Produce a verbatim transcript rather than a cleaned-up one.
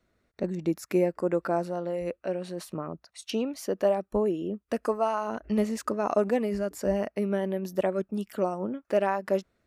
tak vždycky jako dokázali rozesmát. S čím se teda pojí taková nezisková organizace jménem Zdravotní klaun, která každý